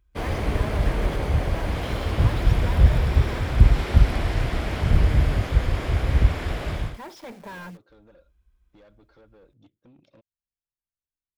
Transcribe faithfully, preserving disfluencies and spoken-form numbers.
Gerçekten. Diyarbakır'a da, Diyarbakır'a da gittim ama